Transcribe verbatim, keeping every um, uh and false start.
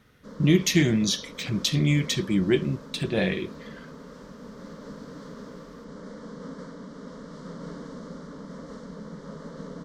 New tunes continue to be written today.